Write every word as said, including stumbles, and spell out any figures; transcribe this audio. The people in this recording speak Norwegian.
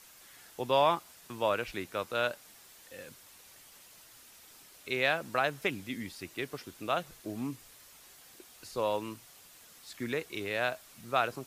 Og da var det slik at eh, jeg ble veldig usikker på slutten der om sånn, skulle jeg være sånn